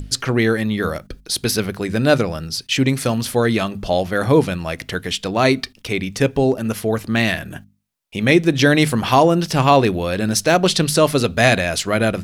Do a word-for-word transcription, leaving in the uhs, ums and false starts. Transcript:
his career in Europe, specifically the Netherlands, shooting films for a young Paul Verhoeven like Turkish Delight, Katie Tipple, and The Fourth Man. He made the journey from Holland to Hollywood and established himself as a badass right out of